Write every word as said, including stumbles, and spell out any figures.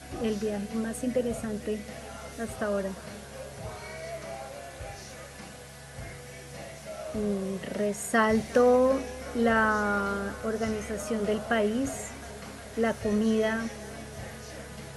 el viaje más interesante hasta ahora. Resalto la organización del país, la comida,